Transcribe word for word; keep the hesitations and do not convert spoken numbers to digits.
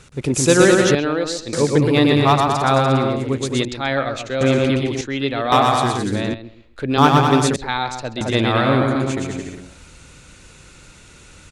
The considerate, generous, and open-handed hospitality with which the entire Australian people treated our officers and men could not have been surpassed had they been our own countrymen.